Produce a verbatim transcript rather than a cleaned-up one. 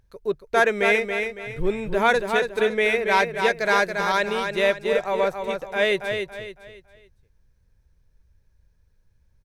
उत्तर में ढूंढर क्षेत्र में राज्यक राजधानी जयपुर अवस्थित अछि।